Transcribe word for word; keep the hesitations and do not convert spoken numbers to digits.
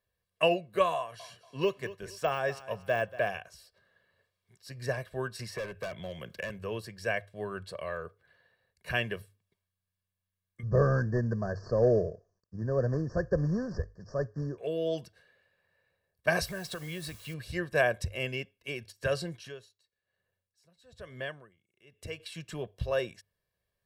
Oh gosh, look at the size of that bass. It's exact words he said at that moment. And those exact words are kind of burned into my soul. You know what I mean? It's like the music. It's like the old Bassmaster music. You hear that and it, it doesn't just, it's not just a memory. It takes you to a place.